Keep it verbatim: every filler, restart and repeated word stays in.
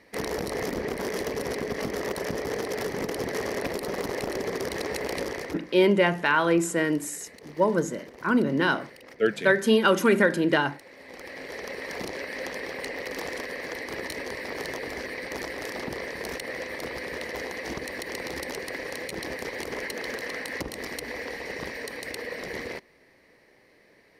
In Death Valley since, what was it? I don't even know. thirteen. thirteen? Oh, twenty thirteen, duh.